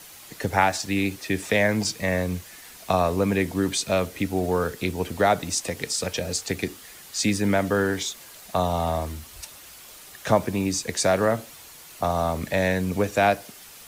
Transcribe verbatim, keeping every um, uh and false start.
capacity to fans, and uh, limited groups of people were able to grab these tickets, such as ticket season members, um, companies, et cetera. Um, and with that,